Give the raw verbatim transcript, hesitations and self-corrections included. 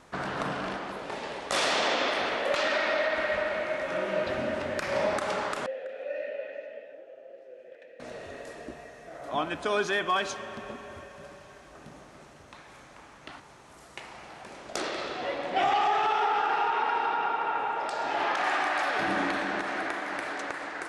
On the toes here, boys.